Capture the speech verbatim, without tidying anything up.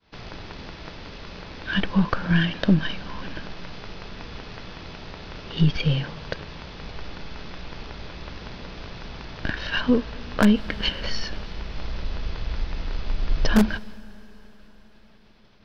I'd walk around on my own. Easy-heeled. I felt like this. Tongue